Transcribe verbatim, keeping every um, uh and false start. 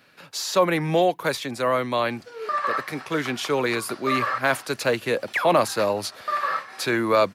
So many more questions in our own mind, but the conclusion surely is that we have to take it upon ourselves to uh,